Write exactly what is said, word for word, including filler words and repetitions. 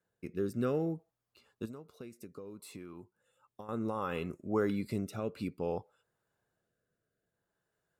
There's no there's no place to go to online where you can tell people